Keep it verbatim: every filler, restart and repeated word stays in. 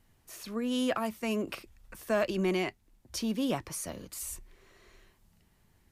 three, I think, thirty-minute T V episodes.